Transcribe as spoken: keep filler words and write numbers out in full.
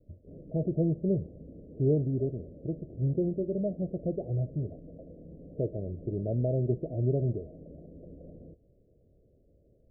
사실 정씨는 그의 미래를 그렇게 긍정적으로만 해석하지 않았습니다. 세상은 그리 만만한 것이 아니라는 거예요.